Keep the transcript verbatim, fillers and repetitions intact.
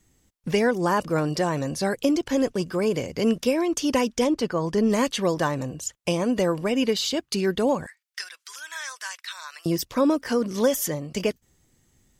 Their lab-grown diamonds are independently graded and guaranteed identical to natural diamonds, and they're ready to ship to your door. Go to Blue Nile dot com and use promo code LISTEN to get...